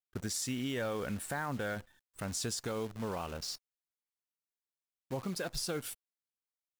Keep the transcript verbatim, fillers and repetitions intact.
with the C E O and founder, Francisco Morales. Welcome to episode